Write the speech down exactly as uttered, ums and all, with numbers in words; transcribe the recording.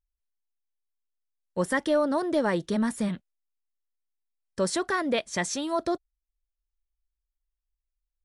お酒を飲んではいけません。図書館で写真を撮って